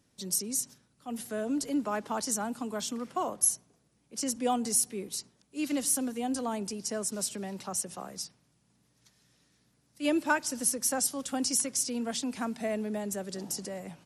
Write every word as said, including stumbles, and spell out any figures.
agencies confirmed in bipartisan congressional reports. It is beyond dispute, even if some of the underlying details must remain classified. The impact of the successful twenty sixteen Russian campaign remains evident today.